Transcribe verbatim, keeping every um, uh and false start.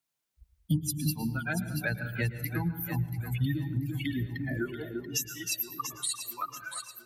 Insbesondere bei der Fertigung von Profil- und Filmteilen ist dies von großem Vorteil.